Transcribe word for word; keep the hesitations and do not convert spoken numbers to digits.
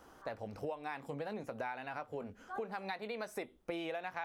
แต่ผมทวงงานคุณไปตั้งหนึ่งสัปดาห์แล้วนะครับคุณคุณทำงานที่นี่มาสิบปีแล้วนะครับ